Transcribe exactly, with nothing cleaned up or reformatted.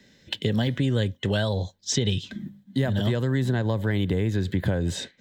It might be like Dwell City. Yeah, but know? the other reason I love Rainy Days is because